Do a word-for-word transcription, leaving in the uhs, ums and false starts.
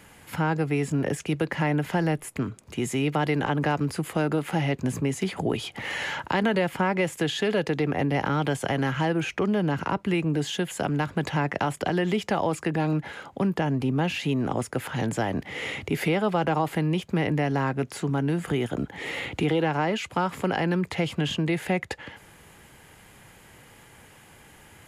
Fahrgewesen, es gebe keine Verletzten. Die See war den Angaben zufolge verhältnismäßig ruhig. Einer der Fahrgäste schilderte dem N D R, dass eine halbe Stunde nach Ablegen des Schiffs am Nachmittag erst alle Lichter ausgegangen und dann die Maschinen ausgefallen seien. Die Fähre war daraufhin nicht mehr in der Lage zu manövrieren. Die Reederei sprach von einem technischen Defekt.